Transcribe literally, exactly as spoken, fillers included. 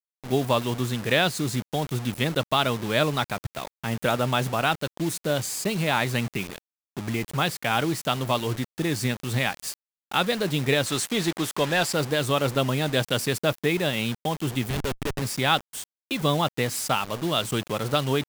o valor dos ingressos e pontos de venda para o duelo na capital. A entrada mais barata custa cem reais a inteira. O bilhete mais caro está no valor de trezentos reais. A venda de ingressos físicos começa às dez horas da manhã desta sexta-feira em pontos de venda credenciados e vão até sábado às oito horas da noite